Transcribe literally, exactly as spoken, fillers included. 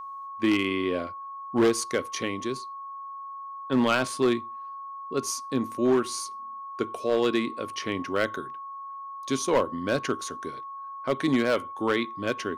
the uh, risk of changes. And lastly, let's enforce the quality of change record, just so our metrics are good. How can you have great metrics